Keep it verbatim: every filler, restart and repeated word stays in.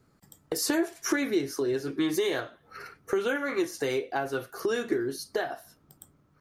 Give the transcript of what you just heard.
It served previously as a museum, preserving its state as of Kluger's death.